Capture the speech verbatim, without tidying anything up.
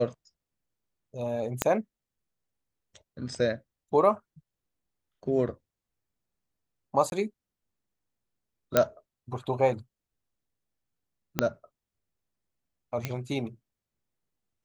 فكرت. آه إنسان. إنسان. كورة. كورة. مصري. لا. برتغالي. لا. أرجنتيني.